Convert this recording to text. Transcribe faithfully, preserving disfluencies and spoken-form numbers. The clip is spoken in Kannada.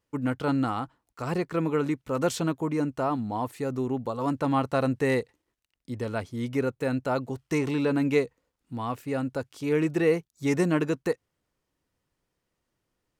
ಬಾಲಿವುಡ್ ನಟ್ರನ್ನ ಕಾರ್ಯಕ್ರಮಗಳಲ್ಲಿ ಪ್ರದರ್ಶನ ಕೊಡಿ ಅಂತ ಮಾಫಿಯಾದೋರು ಬಲವಂತ ಮಾಡ್ತಾರಂತೆ. ಇದೆಲ್ಲ ಹೀಗಿರತ್ತೆ ಅಂತ ಗೊತ್ತೇ ಇರ್ಲಿಲ್ಲ ನಂಗೆ. ಮಾಫಿಯಾ ಅಂತ ಕೇಳಿದ್ರೇ ಎದೆ ನಡ್ಗತ್ತೆ.